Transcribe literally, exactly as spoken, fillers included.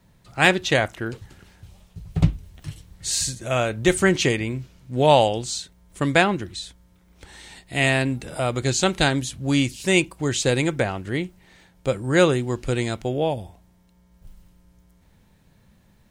I have a chapter uh, differentiating walls from boundaries. And uh, because sometimes we think we're setting a boundary, but really we're putting up a wall.